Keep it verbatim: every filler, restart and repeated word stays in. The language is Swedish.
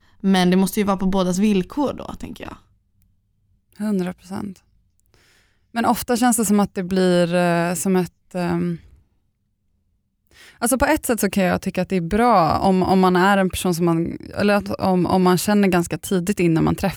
Men det måste ju vara på bådas villkor då, tänker jag. Hundra procent. Men ofta känns det som att det blir eh, som ett... Eh, alltså på ett sätt så kan jag tycka att det är bra om, om man är en person som man... Eller att om, om man känner ganska tidigt innan man träffar